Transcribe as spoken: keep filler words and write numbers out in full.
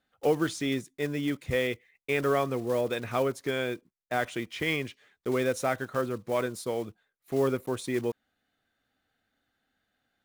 overseas in the U K and around the world, and how it's going to actually change the way that soccer cards are bought and sold for the foreseeable